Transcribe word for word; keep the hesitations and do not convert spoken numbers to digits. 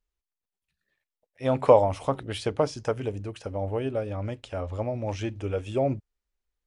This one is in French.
Et encore, hein, je crois que je sais pas si tu as vu la vidéo que je t'avais envoyée là, il y a un mec qui a vraiment mangé de la viande.